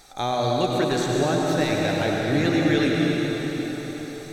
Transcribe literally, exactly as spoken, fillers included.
I'll look for this one thing that I really, really